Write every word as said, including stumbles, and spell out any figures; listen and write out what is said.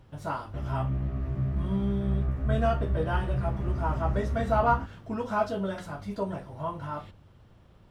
สามนะครับอืมไม่น่าเป็นไปได้นะครับคุณลูกค้าครับไม่ไม่ทราบว่าคุณลูกค้าเจอแมลงสาบที่ตรงไหนของห้องครับ